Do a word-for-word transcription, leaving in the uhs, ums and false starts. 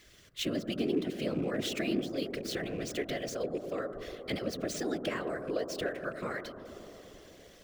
She was beginning to feel more strangely concerning Mister Dennis Oglethorpe, and it was Priscilla Gower who had stirred her heart.